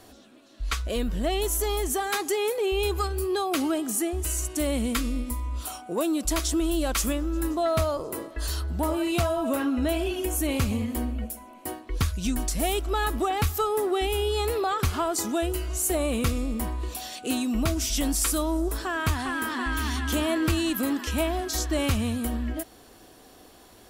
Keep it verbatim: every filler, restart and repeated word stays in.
in places I didn't even know existed. When you touch me, I tremble. Boy, you're amazing. You take my breath away and my heart's racing. Emotions so high, can't even catch them.